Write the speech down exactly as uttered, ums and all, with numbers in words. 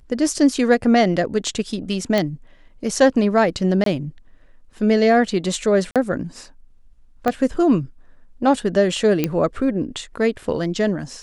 The distance you recommend at which to keep these men is certainly right in the main. Familiarity destroys reverence. But with whom? Not with those surely who are prudent, grateful, and generous.